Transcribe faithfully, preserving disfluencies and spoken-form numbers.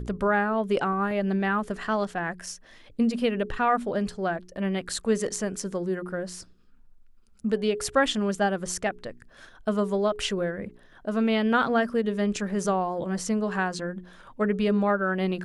The brow, the eye, and the mouth of Halifax indicated a powerful intellect and an exquisite sense of the ludicrous. But the expression was that of a skeptic, of a voluptuary, of a man not likely to venture his all on a single hazard or to be a martyr in any